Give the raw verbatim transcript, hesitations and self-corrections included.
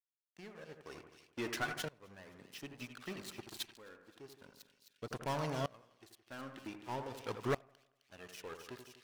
Theoretically, the attraction of a magnet should decrease with the square of the distance, but the falling out is found to be almost abrupt at a short distance.